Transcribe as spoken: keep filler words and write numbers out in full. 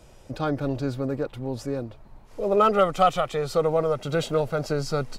time penalties when they get towards the end? Well, the Land Rover Tra-Trace is sort of one of the traditional offences that